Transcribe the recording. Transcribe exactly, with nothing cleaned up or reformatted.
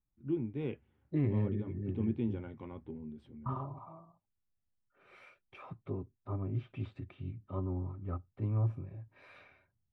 るんで、うんうん周りがうん認めてんじゃないかなと思うんですよね。ああ、ちょっと、あの、意識してき、あの、やってみますね。